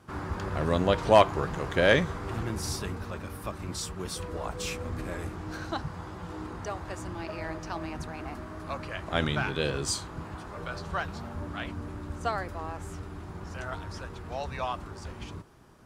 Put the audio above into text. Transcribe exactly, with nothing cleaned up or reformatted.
I run like clockwork, okay? I'm in sync like a fucking Swiss watch, okay? Don't piss in my ear and tell me it's raining. Okay. I mean, back. It is. We're best friends, right? Sorry, boss. Sarah, I've sent you all the authorization.